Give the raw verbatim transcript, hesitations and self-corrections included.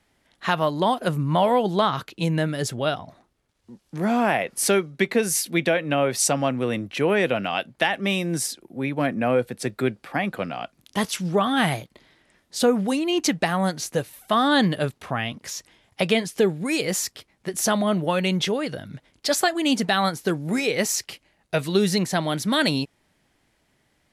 have a lot of moral luck in them as well. Right. So because we don't know if someone will enjoy it or not, that means we won't know if it's a good prank or not. That's right. So we need to balance the fun of pranks against the risk that someone won't enjoy them. Just like we need to balance the risk of losing someone's money